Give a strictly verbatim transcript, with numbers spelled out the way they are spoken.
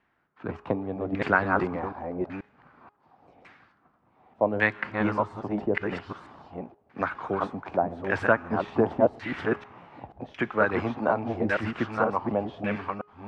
Vielleicht kennen wir nur die kleinen Dinge eigentlich. Vorneweg, Jesus assoziiert nicht nach großen Kleinen. Er sagt nicht, ein Stück weiter hinten an, hier gibt es noch Menschen,